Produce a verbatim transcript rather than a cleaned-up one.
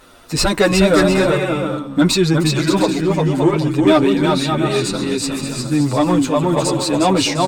Ces cinq années, cinq années euh, même si elles étaient toujours à beaucoup de niveau, elles étaient merveilleuses, mais ça faisait vraiment une croissance énorme. Et je suis